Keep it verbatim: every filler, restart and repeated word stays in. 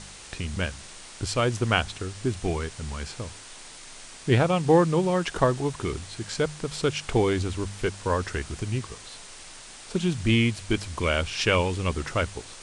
fourteen men, besides the master, his boy, and myself. We had on board no large cargo of goods, except of such toys as were fit for our trade with the negroes, such as beads, bits of glass, shells, and other trifles.